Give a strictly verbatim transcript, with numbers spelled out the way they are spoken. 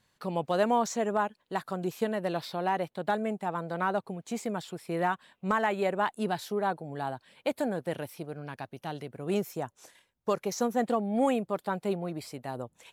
Como podemos observar, las condiciones de los solares totalmente abandonados, con muchísima suciedad, mala hierba y basura acumulada. Esto no es de recibo en una capital de provincia, porque son centros muy importantes y muy visitados.